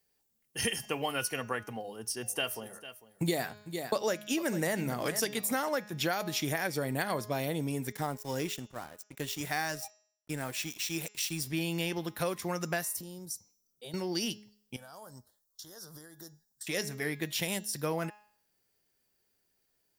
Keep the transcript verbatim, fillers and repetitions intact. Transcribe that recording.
the one that's gonna break the mold. It's it's definitely her. Yeah, yeah. But like even like, then even though, it's like it's not like the job that she has right now is by any means a consolation prize, because she has, you know, she she she's being able to coach one of the best teams in the league, you know, and she has a very good she has a very good chance to go in